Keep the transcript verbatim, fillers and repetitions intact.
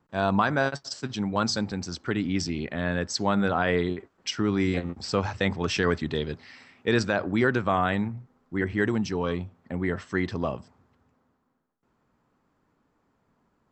Uh, my message in one sentence is pretty easy, and it's one that I truly am so thankful to share with you, David. It is that we are divine, we are here to enjoy, and we are free to love.